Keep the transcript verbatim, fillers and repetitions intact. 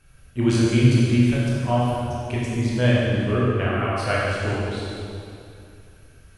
It was a means of defense and offense against these men who lurked now outside the stores.